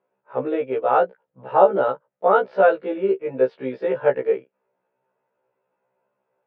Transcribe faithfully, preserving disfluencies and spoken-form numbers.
हमले के बाद भावना पांच साल के लिए इंडस्ट्री से हट गई।